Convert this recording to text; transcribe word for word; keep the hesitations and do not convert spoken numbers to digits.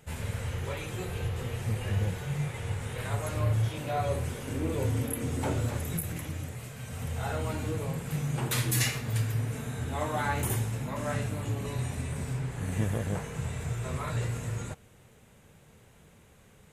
What are you cooking? I want no chingado noodle. I don't want noodle. No rice. No rice, no noodle. Tamales.